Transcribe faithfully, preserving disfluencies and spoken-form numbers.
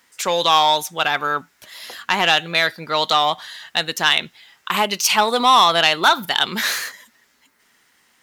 troll dolls, whatever. I had an American Girl doll at the time. I had to tell them all that I loved them.